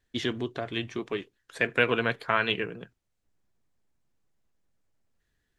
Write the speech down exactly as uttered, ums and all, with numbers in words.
Dice buttarli giù, poi sempre con le meccaniche. Quindi.